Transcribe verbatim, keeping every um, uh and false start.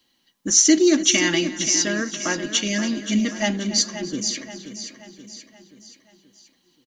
The City of Channing is served by the Channing Independent School District.